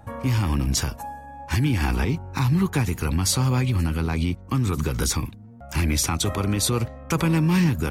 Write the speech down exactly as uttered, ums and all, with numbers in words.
यहाँ हुनुहुन्छ। हामी यहाँलाई हाम्रो कार्यक्रममा सहभागी हुनका लागि अनुरोध गर्दछौं। हामी साँचो परमेश्वर तपाईलाई माया